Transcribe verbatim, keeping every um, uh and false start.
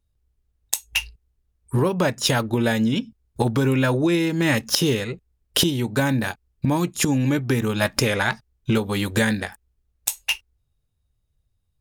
Robert Kyagulanyi obedo lawer me acel ki Uganda ma ocung me bedo latela lobo Uganda.